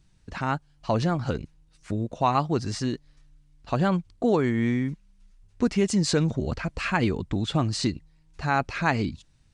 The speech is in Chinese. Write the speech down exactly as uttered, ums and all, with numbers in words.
它好像很浮夸，或者是好像过于不贴近生活，它太有独创性，它太